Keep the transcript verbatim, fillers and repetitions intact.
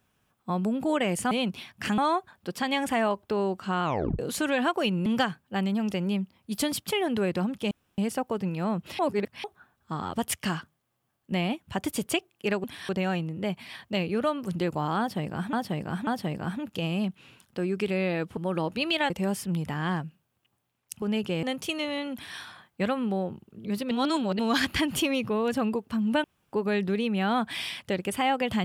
어, 몽골에서는 강어 또 찬양 사역도 가수를 하고 있는가라는 형제님 이천십칠 년도에도 함께 했었거든요. 어, 아, 바츠카, 네, 바트체책이라고 되어 있는데, 네, 이런 분들과 저희가 하나, 저희가 하나, 저희가 함께 또 육 일을 뭐 러빔이라 되었습니다. 보내게는 티는 여러분 뭐 요즘에 너무 뭐 핫한 팀이고 전국 방방 곡을 누리며 또 이렇게 사역을 다니